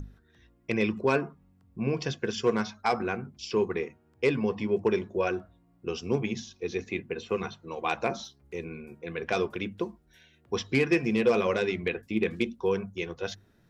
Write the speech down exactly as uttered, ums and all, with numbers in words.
en el cual muchas personas hablan sobre el motivo por el cual los newbies, es decir, personas novatas en el mercado cripto, pues pierden dinero a la hora de invertir en Bitcoin y en otras